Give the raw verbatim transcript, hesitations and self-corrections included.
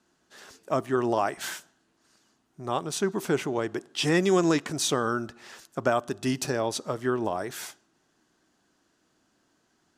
of your life. Not in a superficial way, but genuinely concerned about the details of your life.